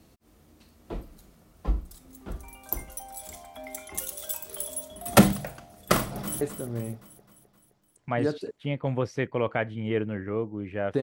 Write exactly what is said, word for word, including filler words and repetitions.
Esse também. Mas até... tinha como você colocar dinheiro no jogo e já tem,